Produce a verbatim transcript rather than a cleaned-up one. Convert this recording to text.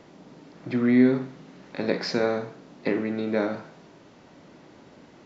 Uriel Alexa and Renada